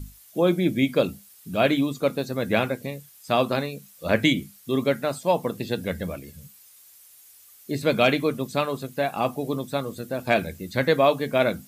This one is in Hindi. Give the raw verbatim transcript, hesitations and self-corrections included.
कोई भी व्हीकल गाड़ी यूज करते समय ध्यान रखें, सावधानी घटी, दुर्घटना सौ प्रतिशत घटने वाली है। इसमें गाड़ी को नुकसान हो सकता है, आपको कोई नुकसान हो सकता है, ख्याल रखिए। छठे भाव के कारक